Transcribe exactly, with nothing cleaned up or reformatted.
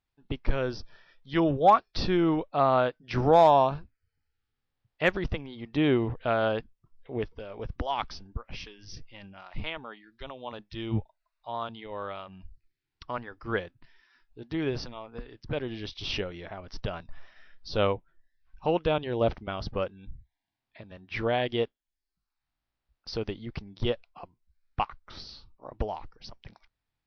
because you'll want to uh, draw everything that you do uh, with uh, with blocks and brushes in uh, Hammer. You're going to want to do on your um, on your grid. To do this, and I'll, it's better to just to show you how it's done. So hold down your left mouse button and then drag it so that you can get a box or a block or something.